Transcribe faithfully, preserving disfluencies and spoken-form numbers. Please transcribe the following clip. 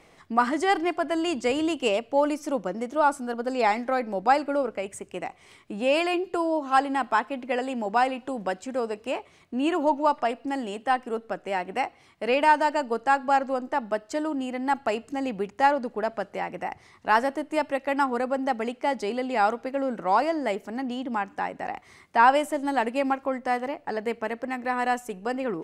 ಮಹಜರ್ ನೆಪದಲ್ಲಿ ಜೈಲಿಗೆ ಪೊಲೀಸರು ಬಂದಿದ್ರು. ಆ ಸಂದರ್ಭದಲ್ಲಿ ಆಂಡ್ರಾಯ್ಡ್ ಮೊಬೈಲ್ಗಳು ಅವ್ರ ಕೈಗೆ ಸಿಕ್ಕಿದೆ. ಏಳೆಂಟು ಹಾಲಿನ ಪ್ಯಾಕೆಟ್ಗಳಲ್ಲಿ ಮೊಬೈಲ್ ಇಟ್ಟು ಬಚ್ಚಿಡೋದಕ್ಕೆ ನೀರು ಹೋಗುವ ಪೈಪ್ನಲ್ಲಿ ನೇತಾಕಿರೋದು ಪತ್ತೆಯಾಗಿದೆ. ರೇಡ್ ಆದಾಗ ಗೊತ್ತಾಗಬಾರ್ದು ಅಂತ ಬಚ್ಚಲು ನೀರನ್ನ ಪೈಪ್ನಲ್ಲಿ ಬಿಡ್ತಾ ಇರೋದು ಕೂಡ ಪತ್ತೆಯಾಗಿದೆ. ರಾಜತತ್ಯ ಪ್ರಕರಣ ಹೊರಬಂದ ಬಳಿಕ ಜೈಲಲ್ಲಿ ಆರೋಪಿಗಳು ರಾಯಲ್ ಲೈಫ್ ಅನ್ನ ಲೀಡ್ ಮಾಡ್ತಾ ಇದ್ದಾರೆ. ತಾವೇ ಸೆಲ್ನಲ್ಲಿ ಅಡುಗೆ ಮಾಡ್ಕೊಳ್ತಾ ಇದ್ದಾರೆ. ಅಲ್ಲದೆ ಪರಪ್ಪನಗ್ರಹಾರ ಸಿಬ್ಬಂದಿಗಳು